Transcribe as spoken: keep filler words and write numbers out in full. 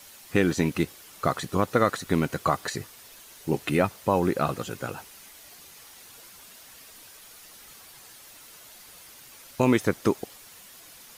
Helsinki, kaksituhattakaksikymmentäkaksi. Lukija Pauli Aaltosetälä. Omistettu